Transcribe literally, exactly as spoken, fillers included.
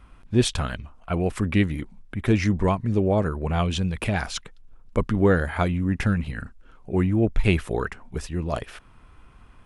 This time I will forgive you, because you brought me the water when I was in the cask. But beware how you return here, or you will pay for it with your life."